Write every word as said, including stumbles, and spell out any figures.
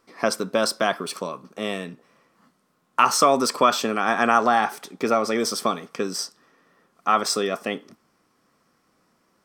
has the best backers club? And I saw this question and I and I laughed because I was like, this is funny because obviously I think